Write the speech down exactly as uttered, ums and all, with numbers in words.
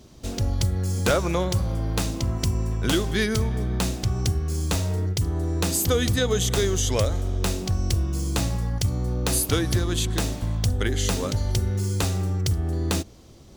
Давно любил, с той девочкой ушла, с той девочкой пришла.